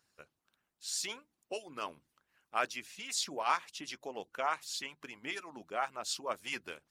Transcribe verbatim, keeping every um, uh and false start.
Sim ou não? A difícil arte de colocar-se em primeiro lugar na sua vida.